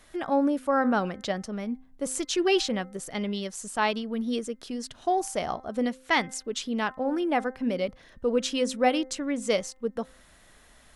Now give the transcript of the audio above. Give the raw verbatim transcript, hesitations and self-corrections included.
And only for a moment, gentlemen, the situation of this enemy of society when he is accused wholesale of an offense which he not only never committed, but which he is ready to resist with the